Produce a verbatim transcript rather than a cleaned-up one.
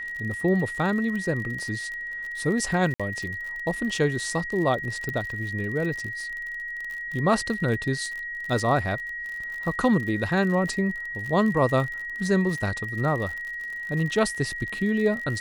in the form of family resemblances, so his handwriting often shows a subtle likeness to that of his near relatives. You must have noticed, as I have, how commonly the handwriting of one brother resembles that of another, and in just this peculiar and